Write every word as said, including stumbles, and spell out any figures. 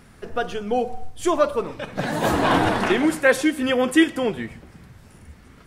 Faites pas de jeu de mots sur votre nom. Les moustachus finiront-ils tondus?